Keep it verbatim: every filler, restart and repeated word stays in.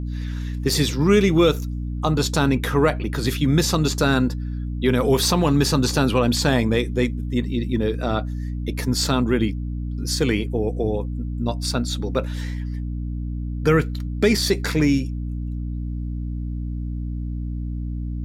This is really worth understanding correctly, because if you misunderstand, you know, or if someone misunderstands what I'm saying, they, they, you know, uh, it can sound really silly or, or not sensible. But there are basically